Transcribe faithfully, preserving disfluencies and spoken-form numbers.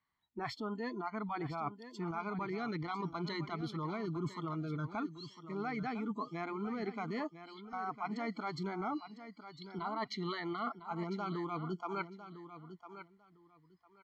Next வந்து நகர்பாலிகா சரி நகர்பாலிகா அந்த கிராம பஞ்சாயத்து அப்படின்னு சொல்லுவாங்க. இது குரூப் ஃபோர்ல வந்த வினாக்கள் எல்லாம் இதான் இருக்கும், வேற ஒண்ணுமே இருக்காது. பஞ்சாயத்து ராஜ்னா என்ன, நகராட்சிகள்லாம் என்ன, அது எந்த ஆண்டு உருவாக்குது, தமிழ்நாடு